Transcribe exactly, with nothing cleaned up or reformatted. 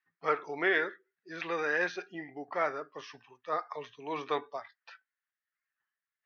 Per Homer és la deessa invocada per suportar els dolors del part.